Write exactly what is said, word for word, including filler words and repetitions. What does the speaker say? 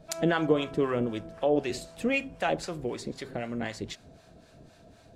And I'm going to run with all these three types of voicings to harmonize each other.